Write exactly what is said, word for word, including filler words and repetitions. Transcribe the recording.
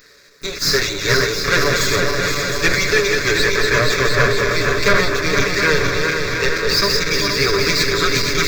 Il s'agit bien d'une prévention. Depuis deux mille deux, cette opération s'est résolue en quarante minutes d'être sensibilisé aux risques auditifs